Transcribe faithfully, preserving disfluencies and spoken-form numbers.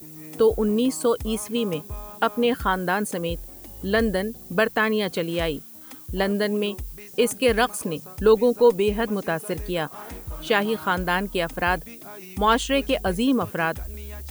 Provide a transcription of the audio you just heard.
तो उन्नीस सौ ईस्वी में अपने ख़ानदान समेत लंदन बरतानिया चली आई। लंदन में इसके रक़्स ने लोगों को बेहद मुतासिर किया। शाही ख़ानदान के अफराद, मुआशरे के अजीम अफराद